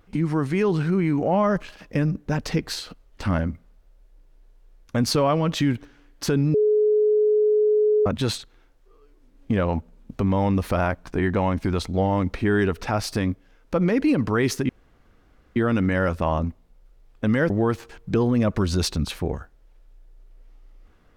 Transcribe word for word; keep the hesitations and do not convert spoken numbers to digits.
You've revealed who you are, and that takes time. And so I want you to not just, you know, bemoan the fact that you're going through this long period of testing, but maybe embrace that you're in a marathon, a marathon worth building up resistance for.